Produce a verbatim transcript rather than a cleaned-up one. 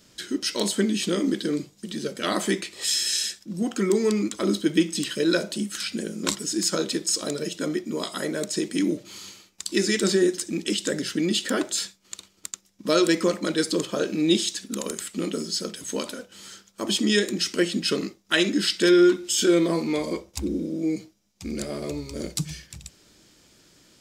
hübsch aus, finde ich, ne? mit, dem, mit dieser Grafik. Gut gelungen, alles bewegt sich relativ schnell. Ne? Das ist halt jetzt ein Rechner mit nur einer C P U. Ihr seht das ja jetzt in echter Geschwindigkeit, weil Record My Desktop halt nicht läuft. Ne? Das ist halt der Vorteil. Habe ich mir entsprechend schon eingestellt. Machen wir mal U-Name